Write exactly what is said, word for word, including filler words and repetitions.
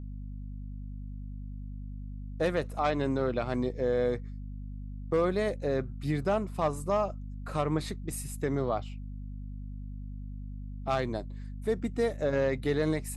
Evet, aynen öyle. Hani e, böyle e, birden fazla karmaşık bir sistemi var. Aynen. Ve bir de e, geleneksel